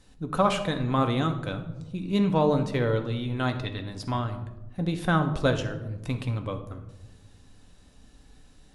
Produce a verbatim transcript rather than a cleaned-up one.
Lukashka and Maryanka he involuntarily united in his mind, and he found pleasure in thinking about them.